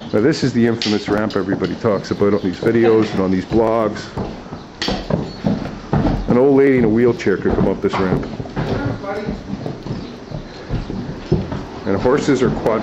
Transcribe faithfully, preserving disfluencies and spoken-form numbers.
Now this is the infamous ramp everybody talks about on these videos and on these blogs. An old lady in a wheelchair could come up this ramp. And horses are quad